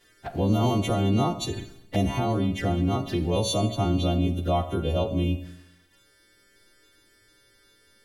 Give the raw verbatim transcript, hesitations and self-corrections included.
Well, now I'm trying not to. And how are you trying not to? Well, sometimes I need the doctor to help me